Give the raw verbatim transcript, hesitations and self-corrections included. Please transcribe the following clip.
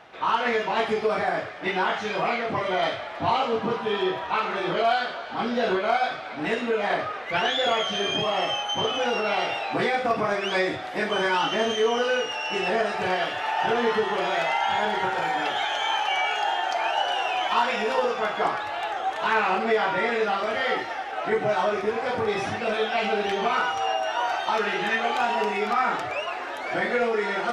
ஆணையர் பாக்கியத்துவாக இந்த ஆட்சியில் வழங்கப்படுற பால் உற்பத்தி ஆண்டுடைய விட மஞ்சள் விட நெல் விட கலைஞர் ஆட்சியில் போல பொருட்கள் விட உயர்த்தப்படவில்லை என்பதை நான் நேரடியோடு இந்த நேரத்தில் தெரிவித்துக் கொள்ள கடமைப்பட்டிருக்கிறேன். ஆக இது ஒரு பக்கம். ஆனால் அண்மையார் ஜெயலலிதா அவர்கள் இப்ப அவருக்கு இருக்கக்கூடிய சிந்தனை என்ன தெரியுமா? அவருடைய நினைவெல்லாம் என்ன தெரியுமா? பெங்களூரில்